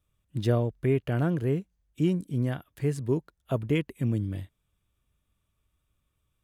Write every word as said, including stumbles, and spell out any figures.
ᱡᱟᱣ ᱯᱮ ᱴᱟᱲᱟᱝ ᱨᱮ ᱤᱧ ᱤᱧᱟᱹᱜ ᱯᱷᱮᱥᱵᱩᱠ ᱟᱯᱰᱮᱴ ᱤᱢᱟᱹᱧ ᱢᱮ